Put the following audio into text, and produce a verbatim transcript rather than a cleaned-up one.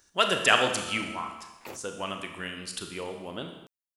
"What the devil do you want?" said one of the grooms to the old woman.